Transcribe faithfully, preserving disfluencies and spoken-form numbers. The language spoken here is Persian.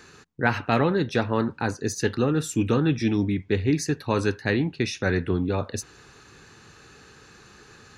رهبران جهان از استقلال سودان جنوبی به حیث تازه‌ترین کشور دنیا استقبال کردند.